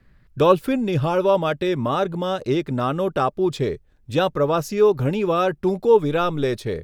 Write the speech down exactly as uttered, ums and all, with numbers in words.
Dolphin નિહાળવા માટે માર્ગમાં એક નાનો ટાપુ છે જ્યાં પ્રવાસીઓ ઘણીવાર ટૂંકો વિરામ લે છે.